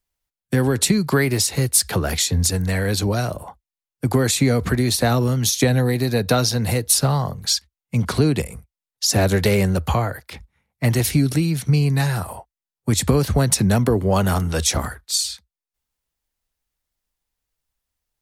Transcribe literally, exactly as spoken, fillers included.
There were two greatest hits collections in there as well. The Guercio-produced albums generated a dozen hit songs, including Saturday in the Park and If You Leave Me Now, which both went to number one on the charts.